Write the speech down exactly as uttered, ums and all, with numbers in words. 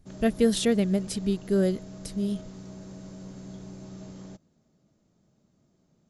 But I feel sure they meant to be good to me.